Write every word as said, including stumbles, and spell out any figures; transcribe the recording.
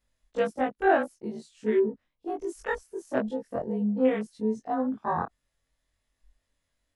Just at first, it is true, he had discussed the subjects that lay nearest to his own heart.